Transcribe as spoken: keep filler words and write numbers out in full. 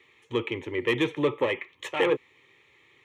looking to me. They just looked like tough.